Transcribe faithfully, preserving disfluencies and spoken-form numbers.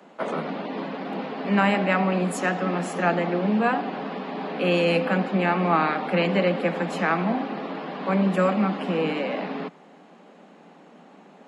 Noi abbiamo iniziato una strada lunga e continuiamo a credere che facciamo ogni giorno che